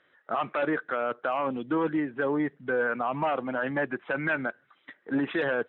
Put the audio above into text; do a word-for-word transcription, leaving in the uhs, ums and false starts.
عن طريق التعاون الدولي. زاوية بن عمار من عمادة سمامة اللي فيها